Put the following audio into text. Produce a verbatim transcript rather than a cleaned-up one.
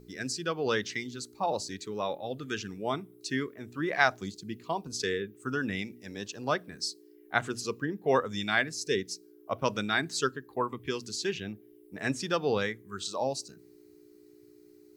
the N C double A changed its policy to allow all Division one, two, and three athletes to be compensated for their name, image, and likeness, after the Supreme Court of the United States upheld the Ninth Circuit Court of Appeals decision in N C double A versus Alston.